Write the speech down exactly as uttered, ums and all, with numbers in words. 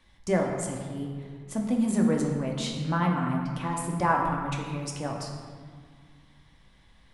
"Dill," said he, "something has arisen which, in my mind, casts a doubt upon Richard Hare's guilt."